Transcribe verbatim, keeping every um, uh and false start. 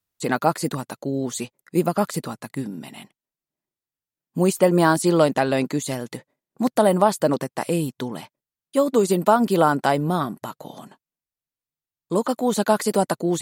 vuosina kaksituhattakuusi kaksituhattakymmenen. Muistelmia on silloin tällöin kyselty, mutta olen vastannut, että ei tule. Joutuisin vankilaan tai maanpakoon. Lokakuussa kaksituhattakuusi